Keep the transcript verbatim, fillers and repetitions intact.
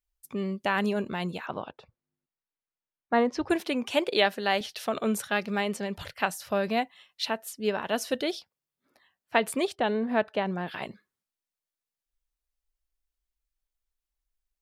Dani und mein Ja-Wort. Meine zukünftigen kennt ihr ja vielleicht von unserer gemeinsamen Podcast-Folge. Schatz, wie war das für dich? Falls nicht, dann hört gern mal rein.